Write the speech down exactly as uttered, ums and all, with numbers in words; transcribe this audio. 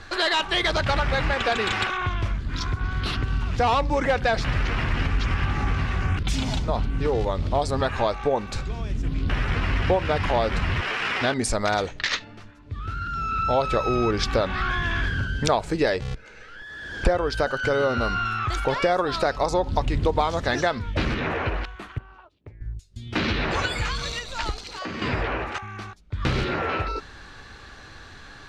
Téged akarnak megmenteni! Te hamburger test! Na, jó van. Az meg meghalt, pont. Pont meghalt. Nem hiszem el. Atya úristen. Na, figyelj. Terroristákat kell ölnöm. Akkor terroristák azok, akik dobálnak engem?